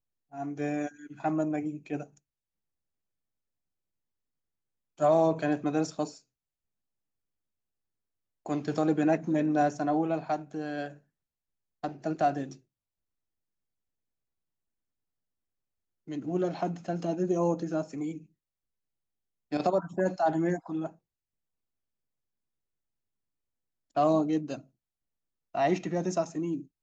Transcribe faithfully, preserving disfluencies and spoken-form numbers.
عند محمد نجيب كده. اه كانت مدارس خاصة. كنت طالب هناك من سنة أولى لحد لحد تالتة إعدادي. من أولى لحد تالتة إعدادي، اه تسع سنين. يعتبر الفئة التعليمية كلها. اه جدا. عشت فيها تسع سنين.